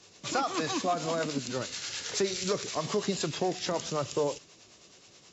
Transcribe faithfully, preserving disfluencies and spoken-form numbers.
What's up? They're sliding all over the joint. See, look, I'm cooking some pork chops and I thought,